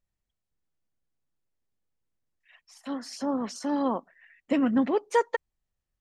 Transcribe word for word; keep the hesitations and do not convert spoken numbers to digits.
そうそうそう。でも登っちゃった